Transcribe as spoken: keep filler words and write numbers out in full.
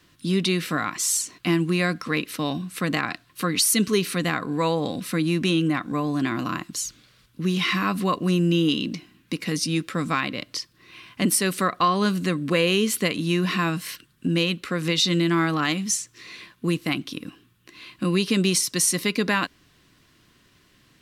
you do for us. And we are grateful for that, for simply for that role, for you being that role in our lives. We have what we need because you provide it. And so for all of the ways that you have made provision in our lives, we thank you. And we can be specific about